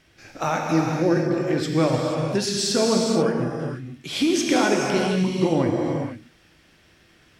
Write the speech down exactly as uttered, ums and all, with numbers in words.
uh, important as well. This is so important. He's got a game going.